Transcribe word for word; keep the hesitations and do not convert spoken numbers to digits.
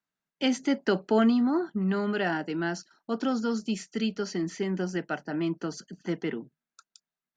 Este topónimo nombra además otros dos distritos en sendos departamentos de Perú.